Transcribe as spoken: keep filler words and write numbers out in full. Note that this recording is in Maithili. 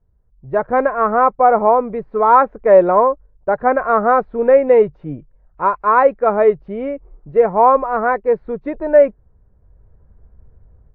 जखन अहाँ पर हम विश्वास कयलहुँ तखन अहाँ सुनै नहि छी आ आइ कहै छी जे हम अहाँके सूचित नहि